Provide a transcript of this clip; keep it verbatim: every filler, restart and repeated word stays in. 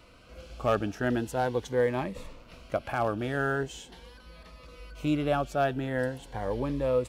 Carbon trim inside looks very nice. Got power mirrors, heated outside mirrors, power windows,